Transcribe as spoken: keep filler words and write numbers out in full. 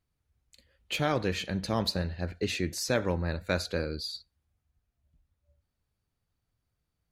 Childish and Thompson have issued several manifestos.